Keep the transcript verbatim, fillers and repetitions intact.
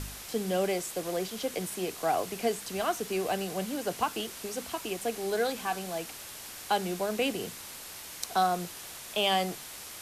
to notice the relationship and see it grow. Because to be honest with you, I mean, when he was a puppy, he was a puppy. It's like literally having like a newborn baby. Um, and